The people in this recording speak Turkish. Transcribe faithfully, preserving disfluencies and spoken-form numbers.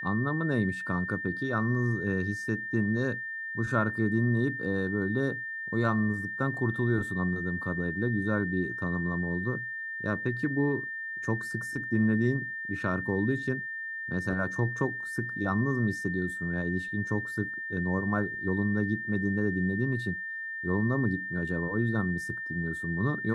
Anlamı neymiş kanka peki? Yalnız e, hissettiğinde bu şarkıyı dinleyip e, böyle o yalnızlıktan kurtuluyorsun anladığım kadarıyla. Güzel bir tanımlama oldu. Ya peki bu çok sık sık dinlediğin bir şarkı olduğu için mesela çok çok sık yalnız mı hissediyorsun veya ilişkin çok sık e, normal yolunda gitmediğinde de dinlediğin için yolunda mı gitmiyor acaba? O yüzden mi sık dinliyorsun bunu?